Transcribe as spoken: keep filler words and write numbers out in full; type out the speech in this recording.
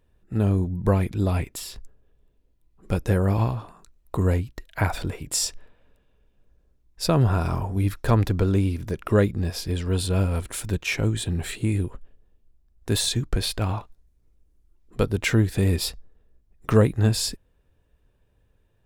no bright lights, but there are great athletes. Somehow we've come to believe that greatness is reserved for the chosen few, the superstar. But the truth is, greatness